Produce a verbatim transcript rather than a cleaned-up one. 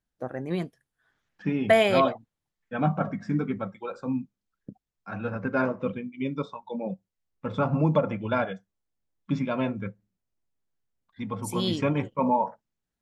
rendimiento. Sí, no, Pero, y además partic- siento que particular, son, a los atletas de alto rendimiento son como personas muy particulares, físicamente. Tipo, su sí, condición es como